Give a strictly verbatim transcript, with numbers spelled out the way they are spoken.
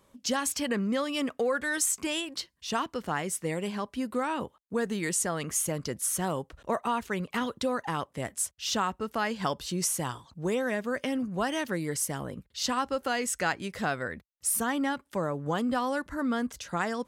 Just hit a million orders stage? Shopify's there to help you grow. Whether you're selling scented soap or offering outdoor outfits, Shopify helps you sell. Wherever and whatever you're selling, Shopify's got you covered. Sign up for a one dollar per month trial